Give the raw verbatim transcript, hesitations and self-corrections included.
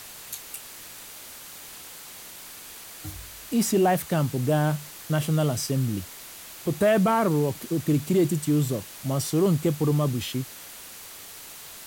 isi Life Camp gaa National Assembly, pụta ebe a rụrụ okirikiri etiti ụzọ ma soro nke Pụrụ Mabushi